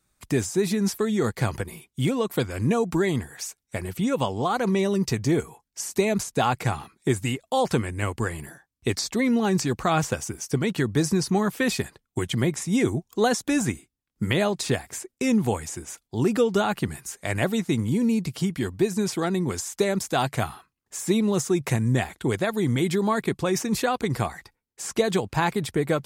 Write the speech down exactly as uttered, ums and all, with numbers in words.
Decisions for your company. You look for the no-brainers. And if you have a lot of mailing to do, Stamps dot com is the ultimate no-brainer. It streamlines your processes to make your business more efficient, which makes you less busy. Mail checks, invoices, legal documents, and everything you need to keep your business running with Stamps dot com. Seamlessly connect with every major marketplace and shopping cart. Schedule package pickups